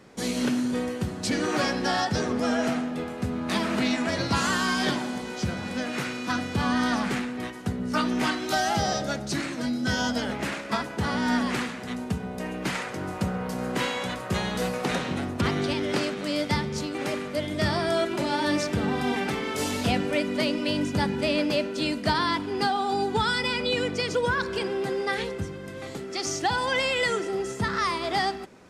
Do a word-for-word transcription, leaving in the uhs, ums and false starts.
To another world, and we rely on each other. Ha-ha. From one lover to another. Ha-ha. I can't live without you if the love was gone. Everything means nothing if you got no one, and you just walk in the night, just slowly losing sight of